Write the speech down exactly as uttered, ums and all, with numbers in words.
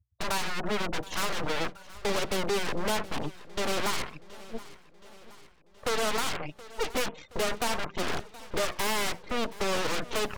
Somebody who's really accountable for what they do is nothing, so they lie. So they'll lie. They'll fabricate. They'll add people or take